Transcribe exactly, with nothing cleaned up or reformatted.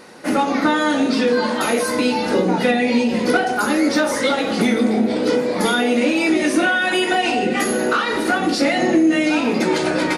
From Banjul, I speak Konkani, but I'm just like you. My name is Rani Mai, I'm from Chennai.